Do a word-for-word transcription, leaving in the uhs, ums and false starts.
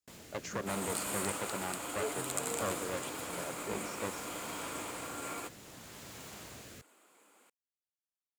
a tremendous, horrific amount of pressure from our direction. It's, it's